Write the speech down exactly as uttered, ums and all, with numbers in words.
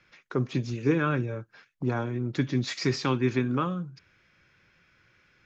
Comme tu disais, hein, il y a il y a une toute une succession d'événements.